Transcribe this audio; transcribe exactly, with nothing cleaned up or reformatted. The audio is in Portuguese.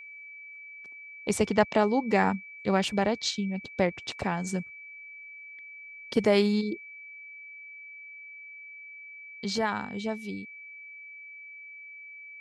Esse aqui dá pra alugar. Eu acho baratinho aqui perto de casa. Que daí já, já vi.